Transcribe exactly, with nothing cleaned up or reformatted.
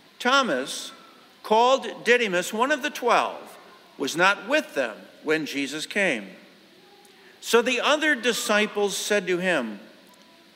Thomas, called Didymus, one of the twelve, was not with them when Jesus came. So the other disciples said to him,